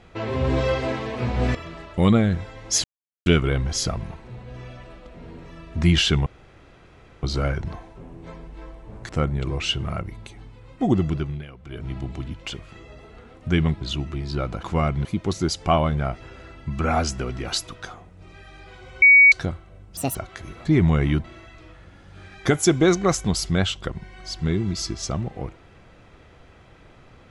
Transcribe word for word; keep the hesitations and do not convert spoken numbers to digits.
Ona je sve vreme sa mnom. Dišemo zajedno. Tarnje loše navike. Mogu da budem neobrijan i bubuljičav. Da imam zube i zada kvarnih i posle spavanja brazde od jastuka. Se sakriva. Prije moja jutra. Kad se bezglasno smeškam, smeju mi se samo oči.